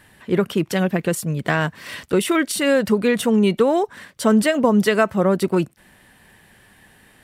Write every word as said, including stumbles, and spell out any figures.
이렇게 입장을 밝혔습니다. 또 숄츠 독일 총리도 전쟁 범죄가 벌어지고 있다.